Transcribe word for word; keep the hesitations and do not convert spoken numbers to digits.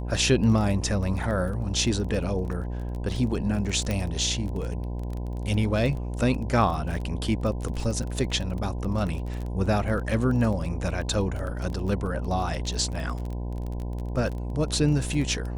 I shouldn't mind telling her when she's a bit older, but he wouldn't understand as she would. Anyway, thank God I can keep up the pleasant fiction about the money without her ever knowing that I told her a deliberate lie just now. But what's in the future?